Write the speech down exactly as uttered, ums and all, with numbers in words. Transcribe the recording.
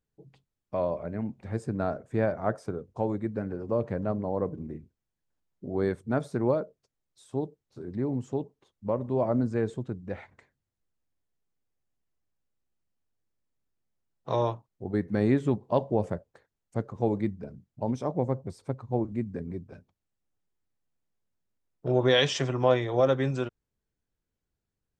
اه عينيهم تحس ان فيها عكس قوي جدا للاضاءه، كانها منوره بالليل. وفي نفس الوقت صوت ليهم صوت برضو عامل زي صوت الضحك. اه. وبيتميزوا باقوى فك، فك قوي جدا، هو مش اقوى فك بس فك قوي جدا جدا. وما بيعيش في المية ولا بينزل.